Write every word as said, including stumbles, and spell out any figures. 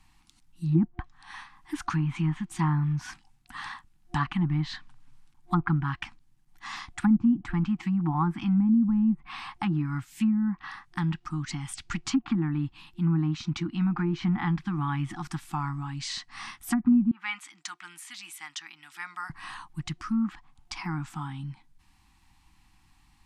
Yep, as crazy as it sounds. Back in a bit. Welcome back. twenty twenty-three was, in many ways, a year of fear and protest, particularly in relation to immigration and the rise of the far right. Certainly the events in Dublin city centre in November were to prove terrifying.